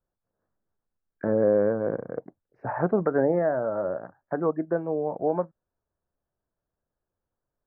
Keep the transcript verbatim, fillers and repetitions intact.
آه، صحته البدنية حلوة جدا، و- وما